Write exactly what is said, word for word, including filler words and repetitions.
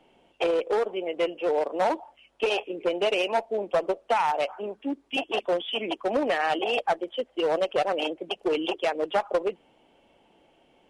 eh, ordine del giorno che intenderemo appunto adottare in tutti i consigli comunali, ad eccezione chiaramente di quelli che hanno già provveduto